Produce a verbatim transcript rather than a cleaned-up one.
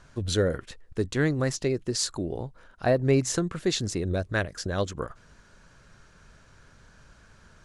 Observed that during my stay at this school, I had made some proficiency in mathematics and algebra.